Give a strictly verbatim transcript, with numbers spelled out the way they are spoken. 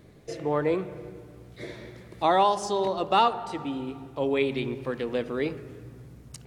this morning are also about to be awaiting for delivery.